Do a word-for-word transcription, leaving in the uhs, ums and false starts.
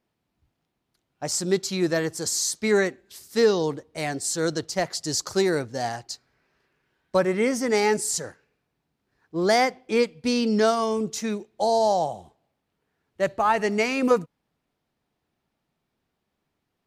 I submit to you that it's a Spirit-filled answer. The text is clear of that. But it is an answer. Let it be known to all that by the name of